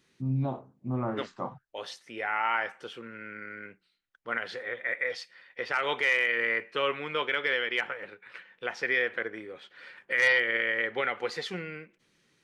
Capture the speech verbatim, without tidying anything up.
No, no lo he No. visto. Hostia, esto es un... Bueno, es, es, es algo que todo el mundo creo que debería ver, la serie de Perdidos. Eh, bueno, pues es un,